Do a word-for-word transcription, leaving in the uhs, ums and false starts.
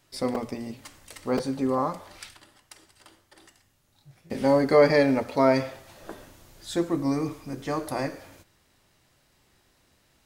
some of the residue off. Okay, now we go ahead and apply super glue, the gel type.